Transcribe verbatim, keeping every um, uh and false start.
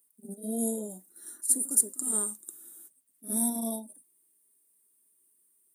おお、そっかそっか。ああ、